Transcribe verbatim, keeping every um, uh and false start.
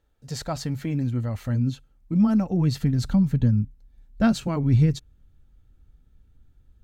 discussing feelings with our friends, we might not always feel as confident. That's why we're here to